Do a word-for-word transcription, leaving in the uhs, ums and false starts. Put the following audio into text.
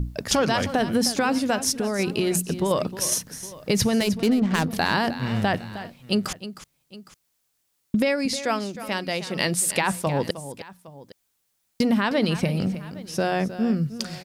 Totally. That, that the structure of that story is the books. It's when they didn't have that, mm. that inc- inc- inc- very strong foundation and scaffolding. Didn't have anything. So, mm.